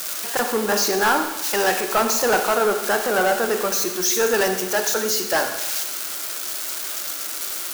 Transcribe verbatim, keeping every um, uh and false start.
Acta fundacional en la que consta l'acord adoptat en la data de constitució de l'entitat sol·licitant.